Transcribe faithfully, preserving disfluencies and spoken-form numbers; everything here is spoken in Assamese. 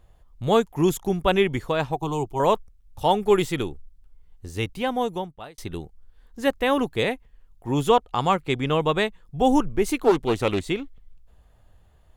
মই ক্ৰুজ কোম্পানীৰ বিষয়াসকলৰ ওপৰত খং কৰিছিলো যেতিয়া মই গম পাইছিলো যে তেওঁলোকে ক্ৰুজত আমাৰ কেবিনৰ বাবে বহুত বেছিকৈ পইচা লৈছিল।